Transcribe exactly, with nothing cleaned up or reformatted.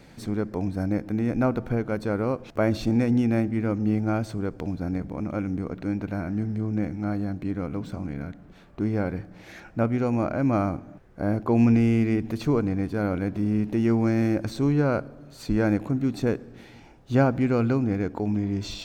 ဆိုတဲ့ပုံစံနဲ့တနည်းနောက်တစ်ဖက်ကကြတော့ပိုင်ရှင်နဲ့ညှိနှိုင်းပြီးတော့မြေငါဆိုတဲ့ပုံစံနဲ့ပေါ့နော်အဲ့လိုမျိုးအတွင်းတရံအမျိုးမျိုးနဲ့ငါရန်ပြီးတော့လှုပ်ဆောင်နေတာတွေ့ရတယ်နောက်ပြီးတော့မှအဲ့မှာအဲကုမ္ပဏီတွေတချို့အနေနဲ့ကြတော့လေဒီတရားဝင်အစိုးရစီကနေခွင့်ပြုချက်ရပြီးတော့လုပ်နေတဲ့ကုမ္ပဏီတွေ